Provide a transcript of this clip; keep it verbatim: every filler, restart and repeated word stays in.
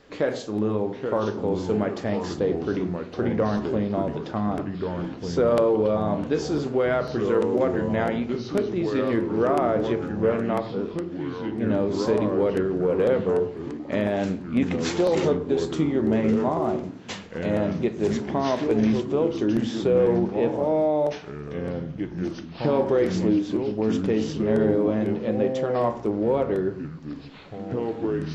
catch the little catch particles, the little so my tanks stay pretty so pretty darn clean all the time. So um, this is the way I preserve water. Now you can put these in your garage if you're running off of, you know, city water or whatever, and you can still hook this to your main line and get this pump and these filters, so if all hell breaks loose, it's the worst case scenario, and, and they turn off the water,